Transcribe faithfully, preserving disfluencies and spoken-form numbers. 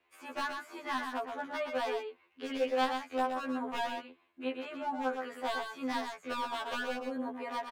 सिबां सिना सावथुननायबाय गेलेग्रा सिख्लाफोर नुबाय बिब्दि महर गोसा सिना सिख्ला माब्लाबाबो नुफेराखै।